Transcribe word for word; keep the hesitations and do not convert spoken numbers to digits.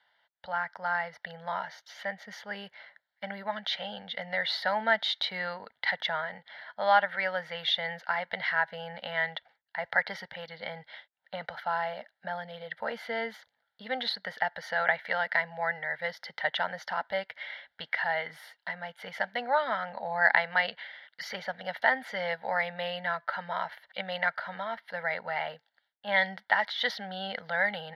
Black lives being lost senselessly, and we want change, and there's so much to touch on. A lot of realizations I've been having, and I participated in Amplify Melanated Voices. Even just with this episode, I feel like I'm more nervous to touch on this topic because I might say something wrong, or I might say something offensive, or I may not come off, it may not come off the right way. And that's just me learning